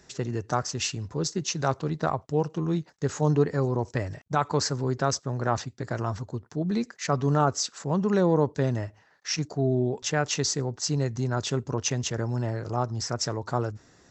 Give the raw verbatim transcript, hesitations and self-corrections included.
creșterii de taxe și impozite, ci datorită aportului de fonduri europene. Dacă o să vă uitați pe un grafic pe care l-am făcut public și adunați fondurile europene și cu ceea ce se obține din acel procent ce rămâne la administrația locală